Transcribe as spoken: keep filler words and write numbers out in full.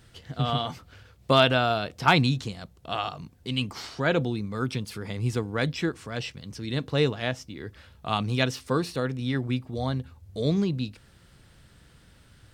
uh, but uh, Ty Niekamp, um, an incredible emergence for him. He's a redshirt freshman, so he didn't play last year. Um, he got his first start of the year, week one, only because